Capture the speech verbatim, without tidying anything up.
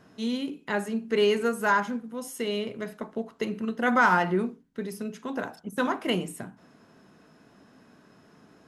e as empresas acham que você vai ficar pouco tempo no trabalho, por isso não te contratam. Isso é uma crença.